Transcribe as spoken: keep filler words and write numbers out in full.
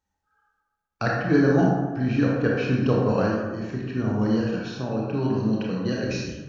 Actuellement, plusieurs capsules temporelles effectuent un voyage sans retour dans notre galaxie.